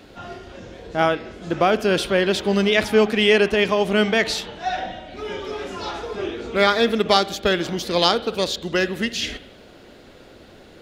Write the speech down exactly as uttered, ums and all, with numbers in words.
Ja, de buitenspelers konden niet echt veel creëren tegenover hun backs. Nou ja, een van de buitenspelers moest er al uit, dat was Gubegovic.